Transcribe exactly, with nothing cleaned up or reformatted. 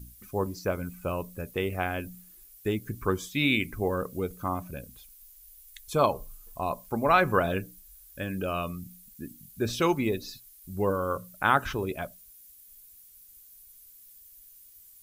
forty-seven felt that they had, they could proceed toward with confidence. So, uh, from what I've read, and um, the, the Soviets were actually at